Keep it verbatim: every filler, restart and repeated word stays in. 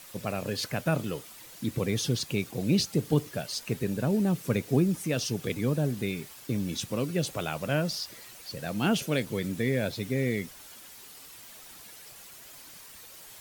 para rescatarlo. Y por eso es que con este podcast, que tendrá una frecuencia superior al de, en mis propias palabras, será más frecuente, así que